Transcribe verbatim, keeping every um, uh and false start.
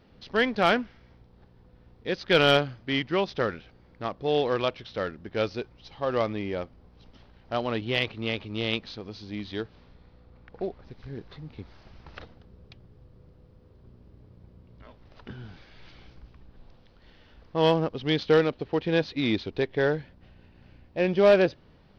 springtime, it's gonna be drill started, not pull or electric started, because it's hard on the, uh, I don't want to yank and yank and yank, so this is easier. Oh, I think I heard it tinking. Oh. Oh, that was me starting up the fourteen S E, so take care and enjoy this